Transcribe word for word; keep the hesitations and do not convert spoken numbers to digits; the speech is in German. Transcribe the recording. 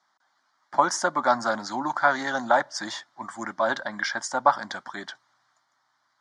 Polster begann seine Solokarriere in Leipzig und wurde bald ein geschätzter Bach-Interpret.